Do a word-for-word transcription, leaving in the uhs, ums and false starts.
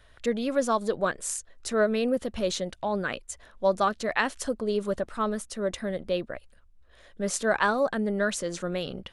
Doctor D resolved at once to remain with the patient all night, while Doctor F took leave with a promise to return at daybreak. Mister L and the nurses remained.